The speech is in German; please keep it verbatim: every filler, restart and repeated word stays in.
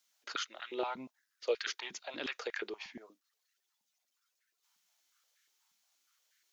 elektrischen Anlagen sollte stets ein Elektriker durchführen.